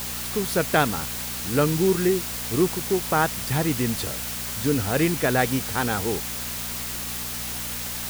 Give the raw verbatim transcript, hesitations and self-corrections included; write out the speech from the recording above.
को सट्टामा लङ्गुरले रुखको पात झारिदिन्छ, जुन हरिणका लागि खाना हो।